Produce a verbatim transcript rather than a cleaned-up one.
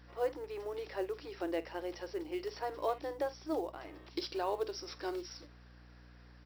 Therapeuten wie Monika Lucki von der Caritas in Hildesheim ordnen das so ein. Ich glaube, dass es ganz